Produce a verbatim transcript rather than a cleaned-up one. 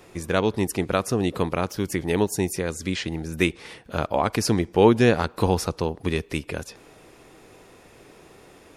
zdravotníckym pracovníkom pracujúcich v nemocniciach zvýšením mzdy. O aké sumy pôjde a koho sa to bude týkať?